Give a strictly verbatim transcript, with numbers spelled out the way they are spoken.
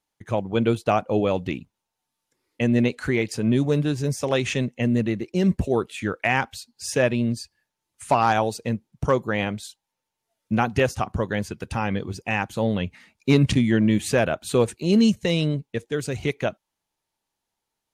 called windows dot O L D. And then it creates a new Windows installation, and then it imports your apps, settings, files, and programs, not desktop programs at the time, it was apps only, into your new setup. So if anything, if there's a hiccup